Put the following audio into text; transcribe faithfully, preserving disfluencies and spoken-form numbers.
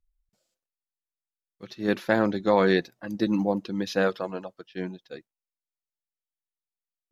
But he had found a guide and didn't want to miss out on an opportunity.